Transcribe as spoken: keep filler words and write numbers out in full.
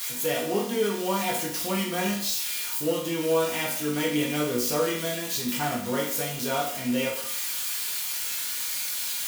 That's that. We'll do one after twenty minutes. We'll do one after maybe another thirty minutes and kind of break things up. And they'll